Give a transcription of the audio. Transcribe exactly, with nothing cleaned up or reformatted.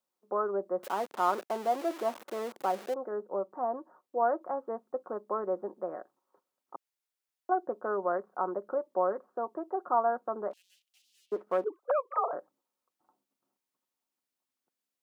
Keyboard with this icon, and then the gestures by fingers or pen work as if the clipboard isn't there. Color picker works on the clipboard, so pick a color from the for the color.